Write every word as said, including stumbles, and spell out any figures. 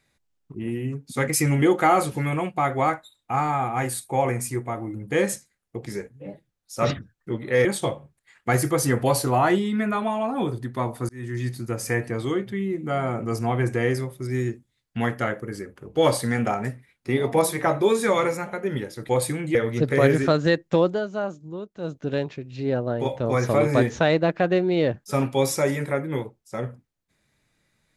E, só que assim, no meu caso, como eu não pago a, a, a escola em si, eu pago o Gympass, se eu quiser, sabe? Eu, é só. Mas, tipo assim, eu posso ir lá e emendar uma aula na outra. Tipo, ah, vou fazer jiu-jitsu das sete às oito e da, das nove às dez eu vou fazer Muay Thai, por exemplo. Eu posso emendar, né? Tem, eu posso ficar doze horas na academia. Se eu posso ir um dia, o Você pode Gympass fazer todas as lutas durante o dia lá, po- então. pode Só não pode fazer. sair da academia. Só não posso sair e entrar de novo, sabe?